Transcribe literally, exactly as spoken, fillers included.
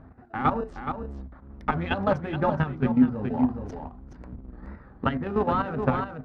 out, out. I mean, unless they don't have the use a lot. Like, there's a lot of times.